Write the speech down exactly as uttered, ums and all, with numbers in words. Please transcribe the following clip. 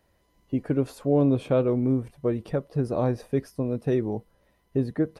He could have sworn the shadow moved, but he kept his eyes fixed on the table. His grip